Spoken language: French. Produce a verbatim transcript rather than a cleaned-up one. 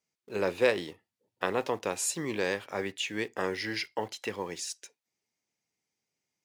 La veille, un attentat similaire avait tué un juge antiterroriste.